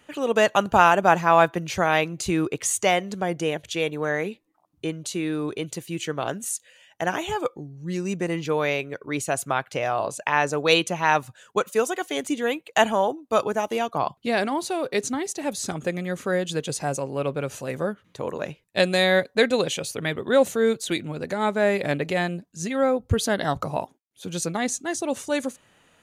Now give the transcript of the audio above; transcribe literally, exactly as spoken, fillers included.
a little bit on the pod about how I've been trying to extend my damp January into into future months. And I have really been enjoying recess mocktails as a way to have what feels like a fancy drink at home, but without the alcohol. Yeah, and also it's nice to have something in your fridge that just has a little bit of flavor. Totally. And they're they're delicious. They're made with real fruit, sweetened with agave, and again, zero percent alcohol. So just a nice, nice little flavor.